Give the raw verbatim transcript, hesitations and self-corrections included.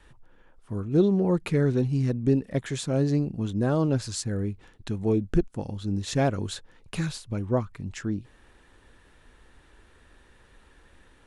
For a little more care than he had been exercising was now necessary to avoid pitfalls in the shadows cast by rock and tree.